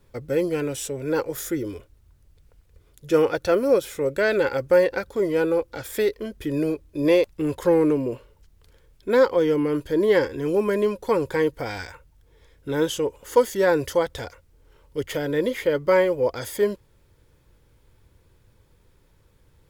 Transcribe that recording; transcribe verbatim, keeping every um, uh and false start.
abanwa no so na ofiri mu. John Atta Mills for Ghana aban akonwa no afe mpinu ne nkron no mu. Na oyo mampani a ne ngomanim konkan paa. Nanso fofia ntoata otwa n'ani hwɛ ban wɔ afe